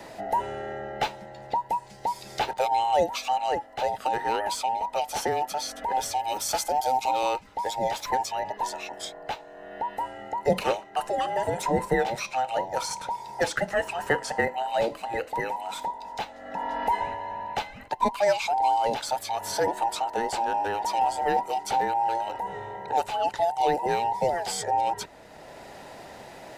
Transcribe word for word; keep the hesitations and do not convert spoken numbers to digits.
H C D, I'm currently a senior data scientist and a senior systems engineer, as well as twenty other positions. Okay, before we move on to our final streamline list, let's go through a few facts about my link here at the list. The population of my link started itself in two thousand nineteen as around eight to nine million, and if we include Lightning, Oils and Ant